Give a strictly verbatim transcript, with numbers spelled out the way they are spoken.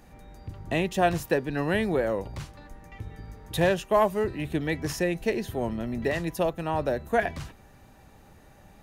ain't trying to step in the ring with Errol. Terrence Crawford, you can make the same case for him. I mean, Danny talking all that crap.